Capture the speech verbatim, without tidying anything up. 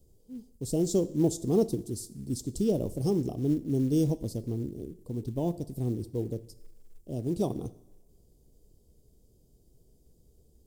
Och sen så måste man naturligtvis diskutera och förhandla, men, men det hoppas jag att man kommer tillbaka till förhandlingsbordet även Klarna.